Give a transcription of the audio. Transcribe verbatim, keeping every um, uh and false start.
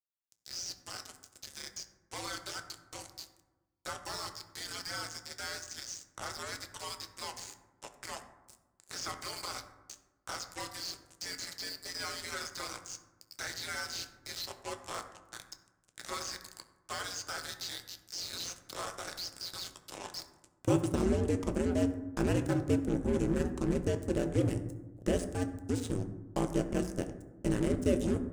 Спад кидает. Володак тот. Tabak bin Hadiazı Tidaestis. As already called it Knopf. Or Knopf. It's a Bloomberg. Has produced ten to fifteen million U S dollars. Nigeria is support for because it, Paris climate change is useful to our lives, it's useful to us. Bob strongly commended American people who remain committed to the agreement, despite issue of their president. In an interview